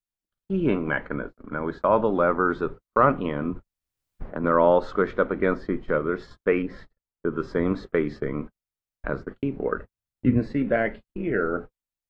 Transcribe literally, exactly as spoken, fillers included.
keying mechanism. Now we saw the levers at the front end, and they're all squished up against each other, spaced to the same spacing as the keyboard. You can see back here